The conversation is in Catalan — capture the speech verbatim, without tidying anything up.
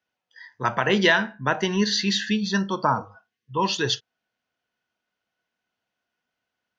La parella va tenir sis fills en total, dos dels